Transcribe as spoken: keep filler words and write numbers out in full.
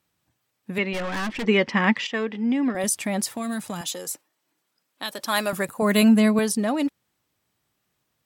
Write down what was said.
Video after the attack showed numerous transformer flashes. At the time of recording, there was no information